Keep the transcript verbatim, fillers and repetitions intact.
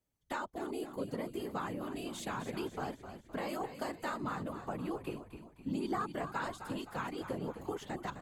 ટાપુની કુદરતી વાયુની શારડી પર પ્રયોગ કરતા માલુમ પડ્યું કે લીલા પ્રકાશથી કારીગરો ખુશ હતા.